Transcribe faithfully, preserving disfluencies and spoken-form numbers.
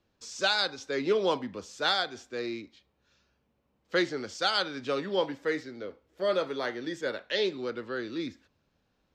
Beside the stage. You don't want to be beside the stage, facing the side of the joint. You want to be facing the front of it, like at least at an angle at the very least.